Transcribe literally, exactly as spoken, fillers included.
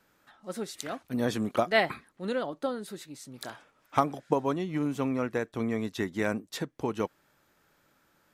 어서 오십시오. 안녕하십니까. 네, 오늘은 어떤 소식이 있습니까? 한국 법원이 윤석열 대통령이 제기한 체포적